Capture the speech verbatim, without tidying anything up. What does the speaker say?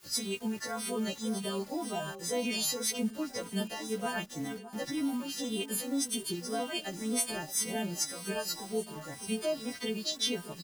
Сидит у микрофона Инна Долгова, за режиссерским пультом Наталья Баракина. На прямом эфире заместитель главы администрации Раменского городского округа Виталий Викторович Чехов.